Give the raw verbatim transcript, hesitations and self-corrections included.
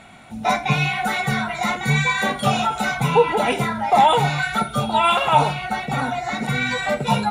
Oh, boy. Oh, oh.